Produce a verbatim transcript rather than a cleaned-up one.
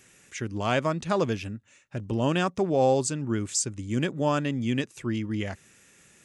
captured live on television had blown out the walls and roofs of the Unit one and Unit three reactors.